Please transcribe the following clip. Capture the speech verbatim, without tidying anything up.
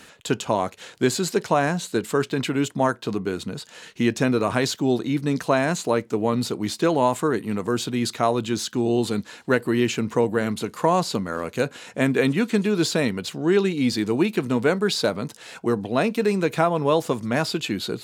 to talk. This is the class that first introduced Mark to the business. He attended a high school evening class like the ones that we still offer at universities, colleges, schools, and recreation programs across America. And, and you can do the same. It's really easy. The week of November seventh, we're blanketing the Commonwealth of Massachusetts